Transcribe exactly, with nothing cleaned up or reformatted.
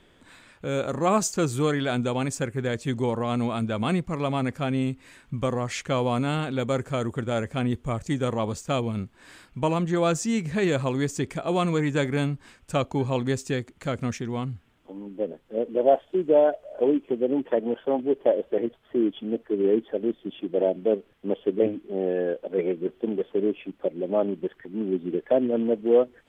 ڕاستە زۆری لە ئەندامانی سەرکردایەتی گۆڕان و ئەندامانی پەرلەمانەکانی بەڕاشکاوانە لەبەر کاروکردارەکانی پارتیدا ڕابستاون، بەڵام جیاوازیەک هەیە هەڵوێستێک کە ئەوان وەریدەگرن تاکو هەڵوێستێک کاکنەوشیروان؟ لە ڕاستیدا ئەوەی کە دەبن کاکنەوشیروان بۆ تا ئێستا هیچ قسەیەکی نەکردووە، هیچ هەڵوێستێکی بەرامبەر مەسەلەی ڕێگەگرتن لە سەرۆکی پەرلەمانی دەستکردنی وەزیرەکانمان نەبووە